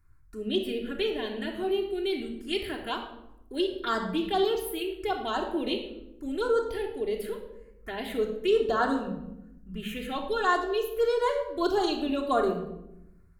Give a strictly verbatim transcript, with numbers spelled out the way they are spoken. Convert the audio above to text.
তুমি যেভাবে রান্নাঘরের কোণে লুকিয়ে থাকা ওই আদ্যিকালের সিঙ্কটা বার করে পুনরুদ্ধার করেছ তা সত্যিই দারুণ! বিশেষজ্ঞ রাজমিস্ত্রিরাই বোধহয় এগুলো করেন।